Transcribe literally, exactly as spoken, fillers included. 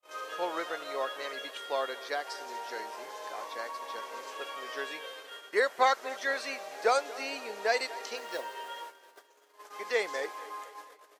Fall River, New York, Miami Beach, Florida, Jackson, New Jersey. God, Jackson, Jackson, Clifton, New Jersey. Deer Park, New Jersey, Dundee, United Kingdom. Good day, mate.